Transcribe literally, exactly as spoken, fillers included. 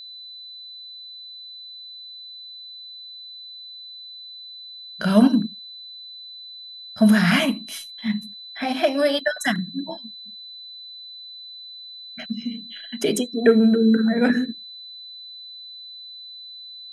Không, không phải. Hãy hãy nghĩ đơn giản thôi. Chị chị chị đừng đừng đừng